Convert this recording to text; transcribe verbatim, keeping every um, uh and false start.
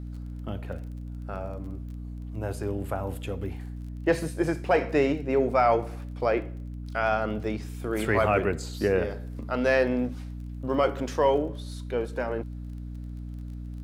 Okay. Um, and there's the all-valve jobby. Yes, this, this is plate D, the all-valve plate, and the three, three hybrids. hybrids yeah. yeah. And then remote controls goes down in